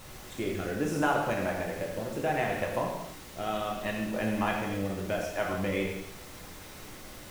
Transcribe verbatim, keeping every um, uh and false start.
G eight hundred. This is not a planar magnetic headphone. It's a dynamic headphone. Uh, and, and in my opinion, one of the best ever made.